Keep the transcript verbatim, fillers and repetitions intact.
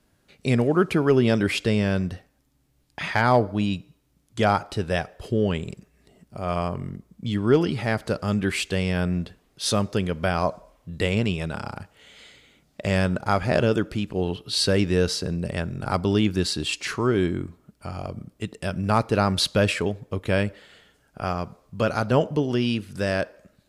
In order to really understand how we got to that point, um, you really have to understand something about Danny and I. And I've had other people say this, and, and I believe this is true. Um, it, not that I'm special, okay? Uh, but I don't believe that